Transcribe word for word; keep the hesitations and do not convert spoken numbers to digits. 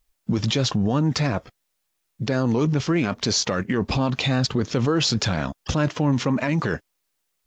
with just one tap. Download the free app to start your podcast with the versatile platform from Anchor.